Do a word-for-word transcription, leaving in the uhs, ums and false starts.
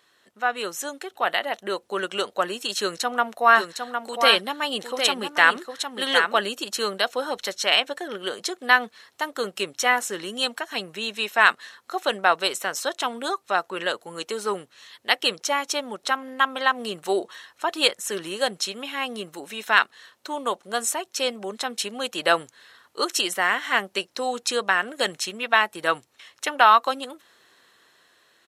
và biểu dương kết quả đã đạt được của lực lượng quản lý thị trường trong năm qua. Trong năm Cụ qua, thể năm hai nghìn không trăm mười tám, lực lượng quản lý thị trường đã phối hợp chặt chẽ với các lực lượng chức năng, tăng cường kiểm tra, xử lý nghiêm các hành vi vi phạm, góp phần bảo vệ sản xuất trong nước và quyền lợi của người tiêu dùng. Đã kiểm tra trên một trăm năm mươi lăm nghìn vụ, phát hiện xử lý gần chín mươi hai nghìn vụ vi phạm, thu nộp ngân sách trên bốn trăm chín mươi tỷ đồng. Ước trị giá hàng tịch thu chưa bán gần chín mươi ba tỷ đồng. Trong đó có những